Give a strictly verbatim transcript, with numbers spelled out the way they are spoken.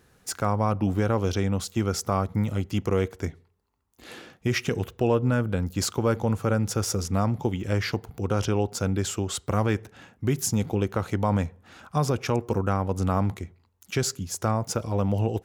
získává důvěra veřejnosti ve státní í té projekty. Ještě odpoledne v den tiskové konference se známkový e-shop podařilo Cendisu spravit, byť s několika chybami, a začal prodávat známky. Český stát se ale mohl od